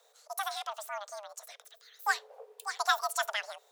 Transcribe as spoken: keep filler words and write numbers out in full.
It doesn't happen for Sloan or Cameron, it just happens for Ferris. Yeah, yeah, because it's just about him.